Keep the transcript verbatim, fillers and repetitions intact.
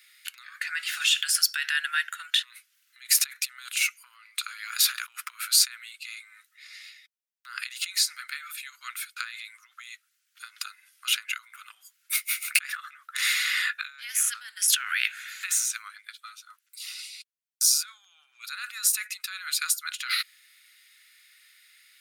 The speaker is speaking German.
Ich kann mir nicht vorstellen, dass das bei Dynamite kommt. Hm. Mixed Tag Team Match und äh, ja, ist halt Aufbau für Sammy gegen na, Eddie Kingston beim Pay-Per-View und für Ty gegen Ruby ähm, dann wahrscheinlich irgendwann auch. Keine Ahnung. Äh, ja, es ist ja. immer eine Story. Es ist immerhin etwas, ja. So, dann hatten wir das Tag Team Title, das erste Match der Sch